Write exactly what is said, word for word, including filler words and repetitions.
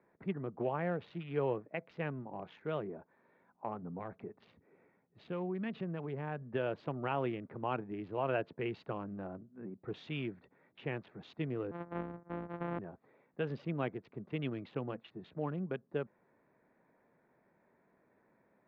Peter McGuire, C E O of X M Australia, on the markets. So we mentioned that we had uh, some rally in commodities. A lot of that's based on uh, the perceived chance for stimulus. It doesn't seem like it's continuing so much this morning, but uh,